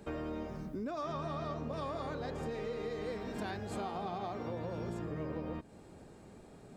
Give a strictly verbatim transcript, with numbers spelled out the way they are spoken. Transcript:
No more let sins and sorrows grow.